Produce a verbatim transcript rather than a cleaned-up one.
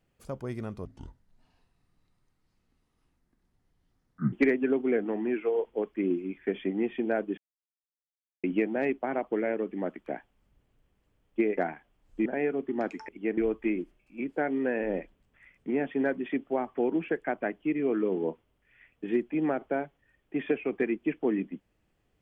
αυτά που έγιναν τότε. Κύριε Αγγελόπουλε, νομίζω ότι η χθεσινή συνάντηση γεννάει πάρα πολλά ερωτηματικά. Και γεννάει ερωτηματικά γιατί ήταν ε, μια συνάντηση που αφορούσε κατά κύριο λόγο ζητήματα της εσωτερικής πολιτικής.